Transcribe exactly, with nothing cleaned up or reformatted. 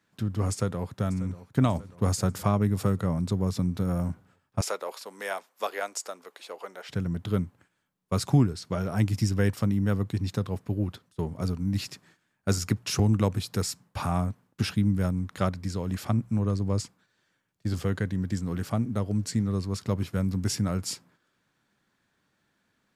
du, du hast halt auch dann, halt auch, genau, halt du hast halt farbige Völker und sowas und äh, hast halt auch so mehr Varianz dann wirklich auch in der Stelle mit drin. Was cool ist, weil eigentlich diese Welt von ihm ja wirklich nicht darauf beruht. So, also nicht, also es gibt schon, glaube ich, dass Paar beschrieben werden, gerade diese Olifanten oder sowas. Diese Völker, die mit diesen Olifanten da rumziehen oder sowas, glaube ich, werden so ein bisschen als